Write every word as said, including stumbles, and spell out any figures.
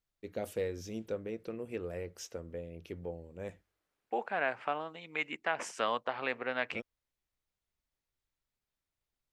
De cafezinho também, tô no relax também, que bom, né? Pô, cara, falando em meditação, eu tava lembrando aqui